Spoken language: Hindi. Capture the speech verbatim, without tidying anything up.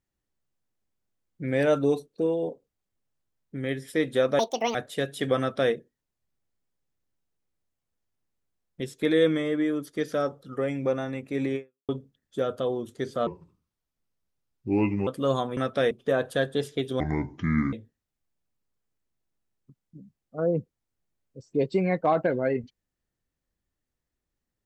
मेरा दोस्त तो मेरे से ज्यादा अच्छे अच्छे बनाता है। इसके लिए मैं भी उसके साथ ड्राइंग बनाने के लिए रोज जाता हूँ उसके साथ। रोज मतलब हम बनाता है इतने अच्छे अच्छे स्केच बनाती है। भाई स्केचिंग है, आर्ट है भाई।